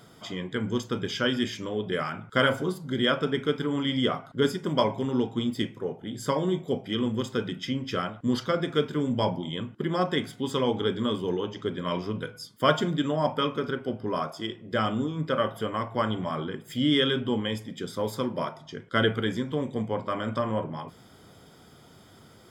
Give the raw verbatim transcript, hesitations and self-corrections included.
paciente în vârstă de șaizeci și nouă de ani, care a fost zgâriată de către un liliac, găsit în balconul locuinței proprii, sau unui copil în vârstă de cinci ani, mușcat de către un babuin, prima dată expusă la o grădină zoologică din alt județ. Facem din nou apel către populație de a nu interacționa cu animalele, fie ele domestice sau sălbatice, care prezintă un comportament anormal.